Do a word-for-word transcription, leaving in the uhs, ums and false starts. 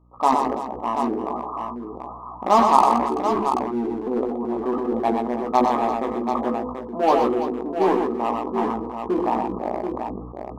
Kaikesta milloin, milloin. Raha on yksityinen työkunnan tutkijan välisen kansalaisuuden muodollisesti julkisautuneen pitämiseen.